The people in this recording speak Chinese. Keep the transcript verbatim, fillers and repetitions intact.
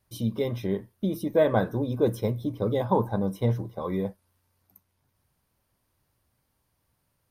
其坚持必须在满足一个前提条件后才能签署条约。